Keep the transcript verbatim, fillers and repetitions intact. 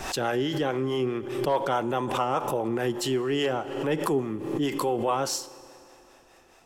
ใจอย่างยิ่งต่อการนำพาของไนจีเรียในกลุ่มอีโควัส